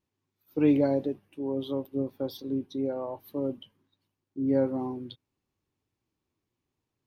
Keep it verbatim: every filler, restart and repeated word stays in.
Free guided tours of the facility are offered year-round.